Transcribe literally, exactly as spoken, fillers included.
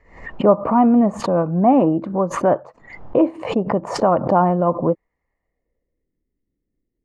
your Prime Minister made was that if he could start dialogue with